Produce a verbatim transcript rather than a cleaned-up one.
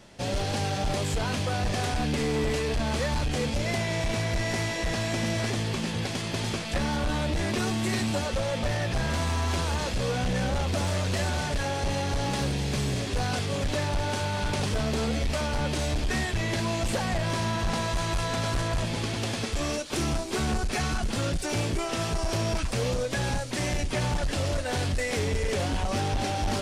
Sampai akhir hayat ini, jalan hidup kita berbeda. Aku hanya baru jalan, takutnya tak terlibat dirimu sayang. Ku tunggu kau, ku tunggu, ku nanti kau, ku nanti.